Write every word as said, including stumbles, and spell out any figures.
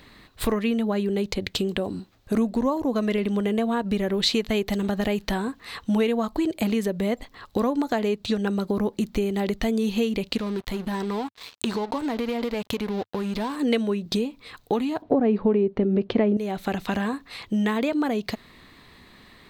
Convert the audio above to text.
bũrũri-inĩ wa United Kingdom. Rungu rwa ũrũgamĩrĩri mũnene wa mbirarũ ciĩthaĩte na matharaita, mwĩrĩ wa Queen Elizabeth ũraumagarĩtio na magũrũ itĩna rĩtanyihĩire kilomita ithano, igongona rĩrĩa rĩrekĩrirwo ũira nĩ mũingĩ ũrĩa ũraihũrĩte mĩkĩra-inĩ ya barabara na arĩa maraika